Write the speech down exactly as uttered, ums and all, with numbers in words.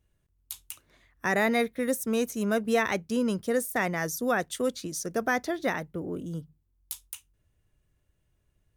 A ranar Kirsimeti, mabiya addinin Kirista na zuwa coci su gabatar da addu'o'i.